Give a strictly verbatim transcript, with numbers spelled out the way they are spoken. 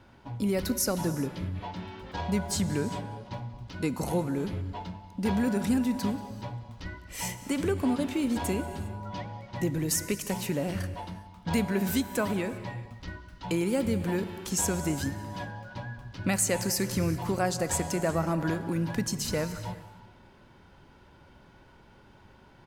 Il y a toutes sortes de bleus. Des petits bleus, des gros bleus, des bleus de rien du tout, des bleus qu'on aurait pu éviter, des bleus spectaculaires, des bleus victorieux, et il y a des bleus qui sauvent des vies. Merci à tous ceux qui ont eu le courage d'accepter d'avoir un bleu ou une petite fièvre